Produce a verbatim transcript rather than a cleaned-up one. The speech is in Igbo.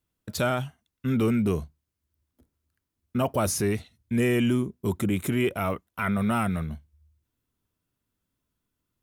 cha ndụ ndụ nọkwasị n'elu okirikiri anụnụ anụnụ.